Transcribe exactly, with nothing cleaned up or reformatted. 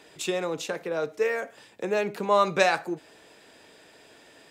channel and check it out there. And then come on back. We'll